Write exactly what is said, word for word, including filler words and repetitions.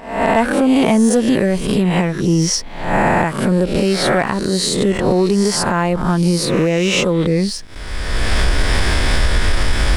Back from the ends of the earth came Heracles, back from the place where Atlas stood holding the sky upon his weary shoulders.